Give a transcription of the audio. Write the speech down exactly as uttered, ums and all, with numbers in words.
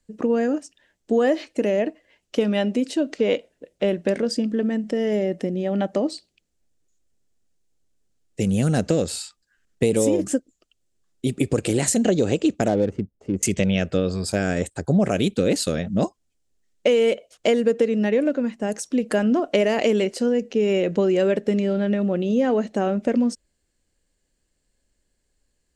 pruebas. ¿Puedes creer que me han dicho que el perro simplemente tenía una tos? Tenía una tos, Sí, pero exacto. ¿y, y por qué le hacen rayos X para ver si, si, si tenía tos? O sea, está como rarito eso, ¿eh? ¿No? Eh, el veterinario lo que me estaba explicando era el hecho de que podía haber tenido una neumonía o estaba enfermo